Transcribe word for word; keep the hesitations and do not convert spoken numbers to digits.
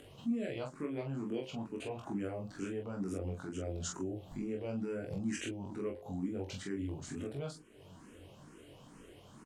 Nie, ja w programie wyborczym od początku miałem, że nie będę zamykać żadnych szkół i nie będę niszczył dorobku i nauczycieli, i uczniów. Natomiast